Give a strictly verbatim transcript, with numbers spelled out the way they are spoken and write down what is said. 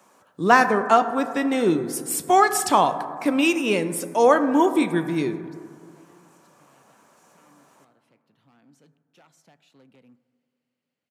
Lather up with the news, sports talk, comedians, or movie reviews. Flood-affected homes are just actually getting